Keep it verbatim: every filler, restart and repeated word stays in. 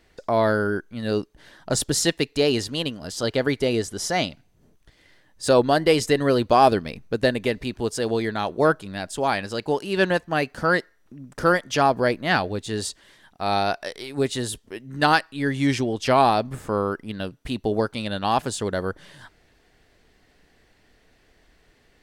are, you know, a specific day is meaningless. Like, every day is the same. So Mondays didn't really bother me. But then again, people would say, well, you're not working. That's why. And it's like, well, even with my current current job right now, which is uh, which is not your usual job for, you know, people working in an office or whatever,